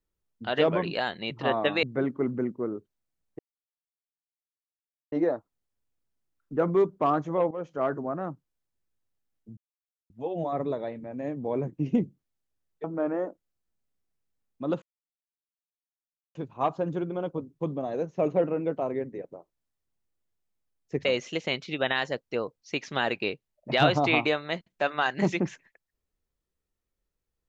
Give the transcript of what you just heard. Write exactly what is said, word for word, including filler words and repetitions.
अरे जब हम, बढ़िया, नेत्र हाँ तवे। बिल्कुल बिल्कुल, ठीक है। जब पांचवा ओवर स्टार्ट हुआ ना, वो मार लगाई मैंने बॉलर की। जब मैंने, मतलब हाफ सेंचुरी तो मैंने खुद खुद बनाया था, सड़सठ रन का टारगेट दिया था, सिक्स रन। इसलिए सेंचुरी बना सकते हो सिक्स मार के। जाओ हाँ हाँ हाँ। स्टेडियम में तब मारना सिक्स।